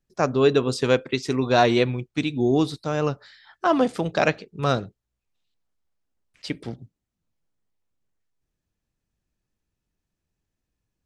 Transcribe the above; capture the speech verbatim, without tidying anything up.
tá doida, você vai pra esse lugar aí, é muito perigoso, tal. Ela, ah, mas foi um cara que, mano, tipo,